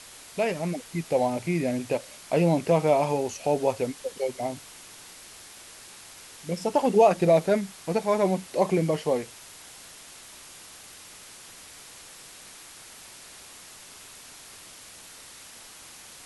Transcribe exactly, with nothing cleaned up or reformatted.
لا يا عم اكيد طبعا اكيد، يعني انت اي منطقه فيها قهوه وصحاب وهتعمل تقعد معاهم. بس هتاخد وقت بقى فاهم، هتاخد وقت عشان تتاقلم بقى شويه.